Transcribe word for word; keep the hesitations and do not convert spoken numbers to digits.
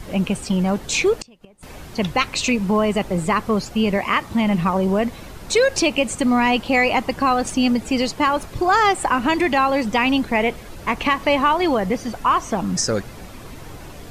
and Casino, two tickets to Backstreet Boys at the Zappos Theater at Planet Hollywood, two tickets to Mariah Carey at the Coliseum at Caesars Palace, plus a one hundred dollars dining credit at Cafe Hollywood. This is awesome. So